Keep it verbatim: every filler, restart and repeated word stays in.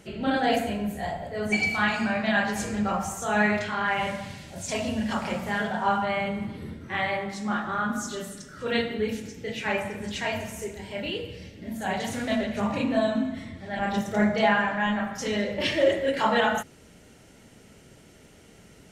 One of those things, uh, there was a defining moment. I just remember I was so tired. I was taking the cupcakes out of the oven and my arms just couldn't lift the trays because the trays are super heavy. And so I just remember dropping them and then I just broke down and ran up to the cupboard.